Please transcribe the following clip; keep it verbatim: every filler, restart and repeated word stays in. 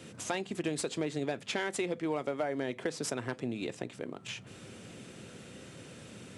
Thank you for doing such an amazing event for charity. Hope you all have a very Merry Christmas and a Happy New Year. Thank you very much.